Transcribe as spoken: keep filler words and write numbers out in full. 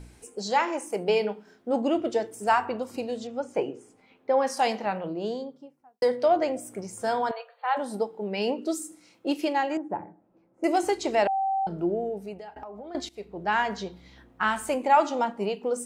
já receberam no grupo de WhatsApp do filho de vocês. Então é só entrar no link, fazer toda a inscrição, anexar os documentos e finalizar. Se você tiver alguma dúvida, alguma dificuldade, a central de matrículas